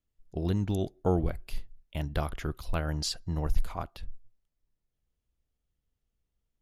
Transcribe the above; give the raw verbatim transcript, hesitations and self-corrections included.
Lyndall Urwick, and Doctor Clarence Northcott.